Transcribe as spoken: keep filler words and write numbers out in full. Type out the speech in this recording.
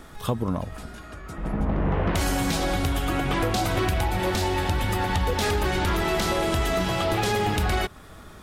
تخبرونا أول.